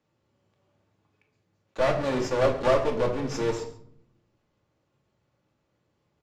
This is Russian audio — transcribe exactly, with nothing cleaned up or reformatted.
как нарисовать платье для принцесс.